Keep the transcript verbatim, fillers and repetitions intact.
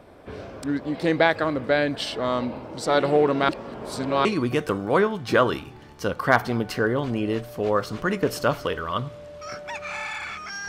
You, you came back on the bench, um, decided to hold him out. Hey, we get the Royal Jelly. It's a crafting material needed for some pretty good stuff later on.